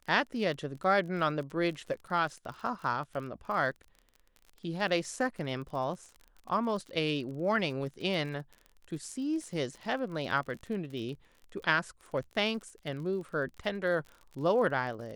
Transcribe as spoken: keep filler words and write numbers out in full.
At the edge of the garden, on the bridge that crossed the ha-ha from the park, he had a second impulse, almost a warning within, to seize his heavenly opportunity to ask for thanks and move her tender lowered eyelid.